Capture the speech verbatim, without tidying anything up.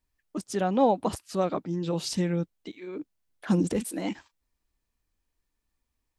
こちらのバスツアーが便乗しているっていう感じですね。